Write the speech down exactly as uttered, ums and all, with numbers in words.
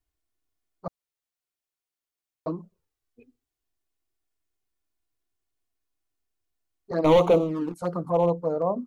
يعني هو كان ساعة انهار ولا الطيران؟